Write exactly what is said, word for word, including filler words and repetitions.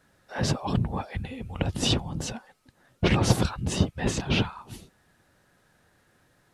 Also auch nur eine Emulation sein, schloss Franzi messerscharf.